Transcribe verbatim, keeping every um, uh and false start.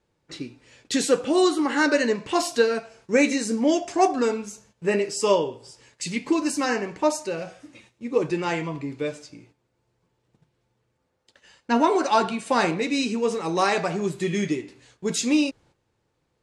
To suppose Muhammad an imposter raises more problems than it solves. Because if you call this man an imposter, you've got to deny your mum gave birth to you. Now one would argue, fine, maybe he wasn't a liar, but he was deluded. Which means